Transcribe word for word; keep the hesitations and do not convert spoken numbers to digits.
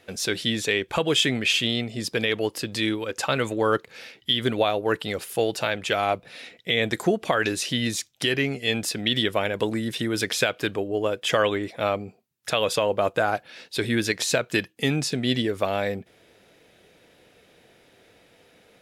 And so he's a publishing machine. He's been able to do a ton of work, even while working a full-time job. And the cool part is he's getting into Mediavine. I believe he was accepted, but we'll let Charlie um, tell us all about that. So he was accepted into Mediavine.